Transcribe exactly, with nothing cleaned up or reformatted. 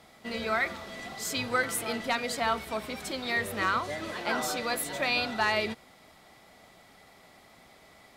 In New York, she works in Pierre Michel for fifteen years now, and she was trained by